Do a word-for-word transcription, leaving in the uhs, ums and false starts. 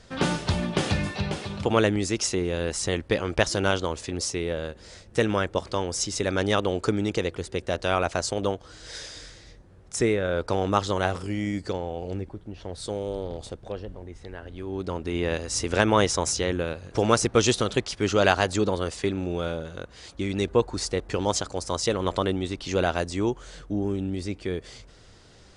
Pour moi, la musique, c'est euh, un personnage dans le film. C'est euh, tellement important aussi. C'est la manière dont on communique avec le spectateur, la façon dont, tu sais, euh, quand on marche dans la rue, quand on écoute une chanson, on se projette dans des scénarios, dans des, euh, c'est vraiment essentiel. Pour moi, c'est pas juste un truc qui peut jouer à la radio dans un film où euh, il y a une époque où c'était purement circonstanciel. On entendait une musique qui joue à la radio ou une musique... Euh,